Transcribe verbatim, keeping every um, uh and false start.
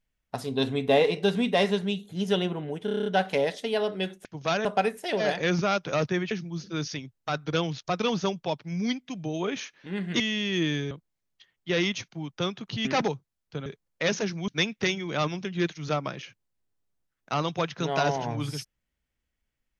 Assim, dois mil e dez, em dois mil e dez, dois mil e quinze eu lembro muito da Kesha e ela meio que Tipo, várias. desapareceu, É, né? exato. Ela teve as músicas assim, padrão, padrãozão pop muito boas. Uhum. E. E aí, tipo, tanto que acabou. Entendeu? Essas músicas nem tem. Ela não tem o direito de usar mais. Ela não pode cantar essas músicas. Nossa.